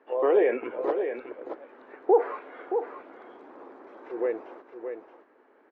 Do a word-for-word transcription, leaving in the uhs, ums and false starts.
Brilliant, brilliant. Woo, woo. We win, we win.